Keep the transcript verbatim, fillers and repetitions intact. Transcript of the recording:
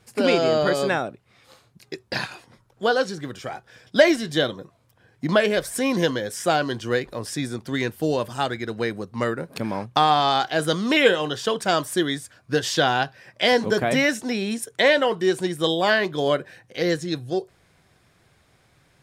Comedian, uh, personality. It, well, let's just give it a try. Ladies and gentlemen, you may have seen him as Simon Drake on season three and four of How to Get Away with Murder. Come on. Uh, as Amir on the Showtime series The Chi, and the okay. Disney's and on Disney's The Lion Guard as he vo-